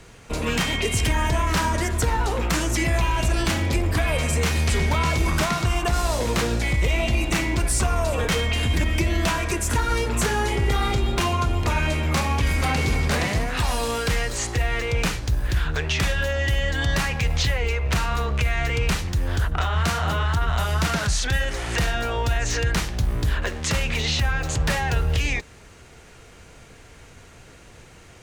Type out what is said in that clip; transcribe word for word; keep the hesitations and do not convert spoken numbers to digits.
It's kinda hard to tell, cause your eyes are looking crazy. So why you coming over? Anything but sober. Looking like it's time tonight. Or fight or flight, man. Hold it steady, I'm drilling in like a J-Paul Gaddy. Uh-huh, uh-huh, Smith and Wesson, taking shots that'll keep